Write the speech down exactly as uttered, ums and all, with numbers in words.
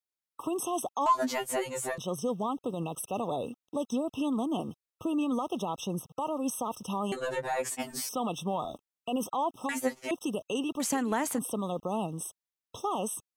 Quince has all the jet-setting essentials you'll want for your next getaway, like European linen, premium luggage options, buttery soft Italian leather bags, and so much more. And is all priced at fifty to eighty percent less than similar brands. Plus,